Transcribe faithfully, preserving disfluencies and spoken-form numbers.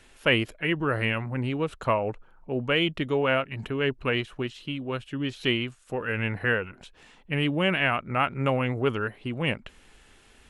faith Abraham, when he was called, obeyed to go out into a place which he was to receive for an inheritance. And he went out not knowing whither he went.